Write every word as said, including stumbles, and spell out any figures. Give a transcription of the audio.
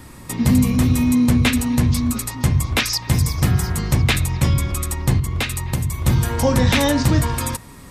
Holding hands with